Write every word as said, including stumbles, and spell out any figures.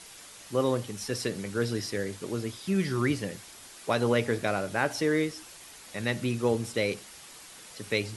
a little inconsistent in the Grizzlies series, but was a huge reason why the Lakers got out of that series and then beat Golden State to face